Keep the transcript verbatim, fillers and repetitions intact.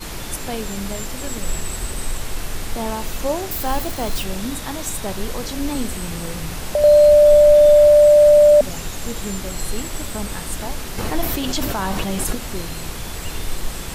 display window to the rear. There are four further bedrooms and a study or gymnasium room, with window seat to front aspect and a featured fireplace with grill.